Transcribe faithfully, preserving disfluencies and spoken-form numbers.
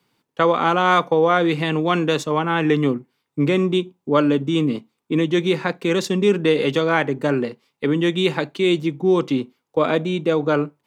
tawa ala ko wawi hen wonde so wana leñol gendi walla diine. ina jogi hakke resondirde e jogade galle eɓe jogi hakkeji gooti ko adi dewgal